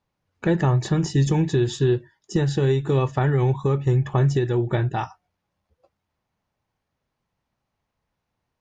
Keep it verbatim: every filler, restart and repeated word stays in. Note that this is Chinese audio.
该党称其宗旨是建设一个繁荣、和平、团结的乌干达。